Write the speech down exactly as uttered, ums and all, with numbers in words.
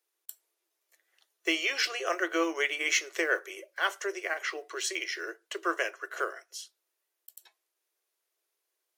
They usually undergo radiation therapy after the actual procedure to prevent recurrence.